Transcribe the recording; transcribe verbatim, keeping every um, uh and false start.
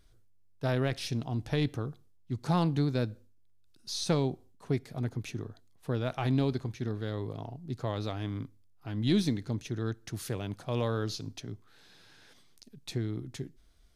direction on paper. You can't do that so quick on a computer. For that, I know the computer very well because I'm I'm using the computer to fill in colors and to to to